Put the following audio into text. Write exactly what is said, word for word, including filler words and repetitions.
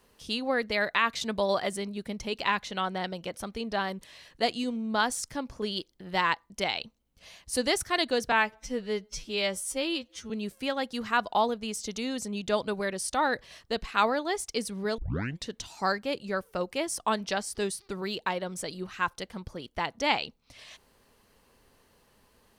keyword there, actionable, as in you can take action on them and get something done, that you must complete that day. So this kind of goes back to the T S H. When you feel like you have all of these to-dos and you don't know where to start, the power list is really to target your focus on just those three items that you have to complete that day.